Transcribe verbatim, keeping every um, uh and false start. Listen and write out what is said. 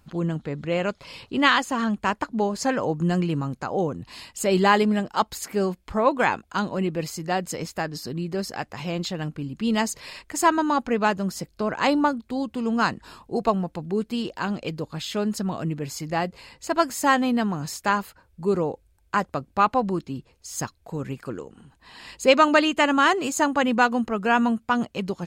ng Pebrero at inaasahang tatakbo sa loob ng limang taon. Sa ilalim ng upskill program, ang universidad sa Estados Unidos at ahensya ng Pilipinas kasama mga pribadong sektor ay magtutulungan upang mapabuti ang edukasyon sa mga universidad sa pagsanay ng mga staff, guro at pagpapabuti sa curriculum. Sa ibang balita naman, isang panibagong programang pang-edukasyon